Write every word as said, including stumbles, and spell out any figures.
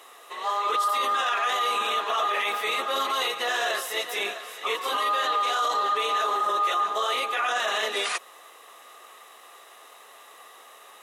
واجتماعي ربعي في برد الستي يطلب القلب لو هو كان ضيق عالي.